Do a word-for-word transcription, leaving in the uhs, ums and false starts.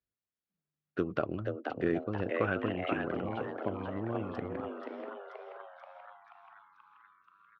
Tường tận á, thì có thể có thể có những chuyện mà nó không muốn nói như thế nào.